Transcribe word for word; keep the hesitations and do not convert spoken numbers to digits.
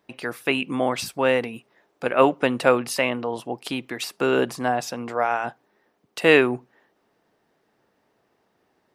make your feet more sweaty, but open-toed sandals will keep your spuds nice and dry. Two,